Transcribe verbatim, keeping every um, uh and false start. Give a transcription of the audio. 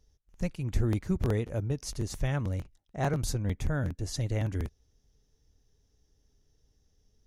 Thinking to recuperate amidst his family, Adamson returned to Saint Andrews.